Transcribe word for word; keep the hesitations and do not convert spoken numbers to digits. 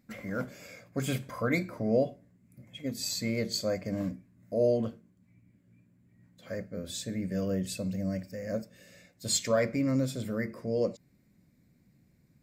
here, which is pretty cool. As you can see, it's like in an old type of city village, something like that. The striping on this is very cool. It's